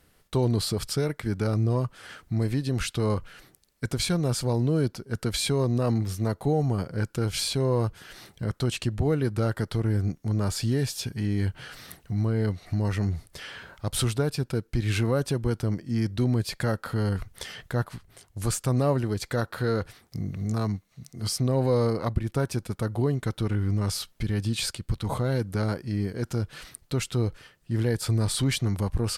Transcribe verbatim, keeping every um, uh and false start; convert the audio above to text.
тонуса в церкви, да, но мы видим, что это все нас волнует, это все нам знакомо, это все точки боли, да, которые у нас есть, и мы можем обсуждать это, переживать об этом и думать, как, как восстанавливать, как нам снова обретать этот огонь, который у нас периодически потухает, да, и это то, что является насущным, вопрос